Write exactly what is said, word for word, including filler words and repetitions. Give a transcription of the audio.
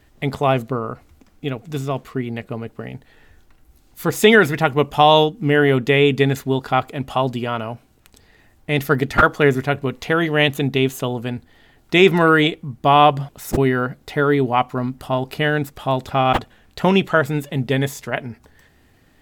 and Clive Burr. You know, this is all pre-Nico McBrain. For singers, we talked about Paul Mary O'Day, Dennis Wilcock, and Paul Di'Anno. And for guitar players, we talked about Terry Ranson, Dave Sullivan, Dave Murray, Bob Sawyer, Terry Wapram, Paul Cairns, Paul Todd, Tony Parsons, and Dennis Stratton.